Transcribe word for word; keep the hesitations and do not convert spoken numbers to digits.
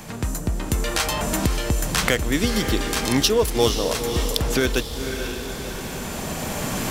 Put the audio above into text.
Как вы видите, ничего сложного. Все это